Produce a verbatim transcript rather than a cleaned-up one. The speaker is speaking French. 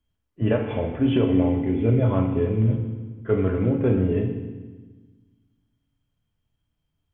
Il apprend plusieurs langues amérindiennes comme le montagnais.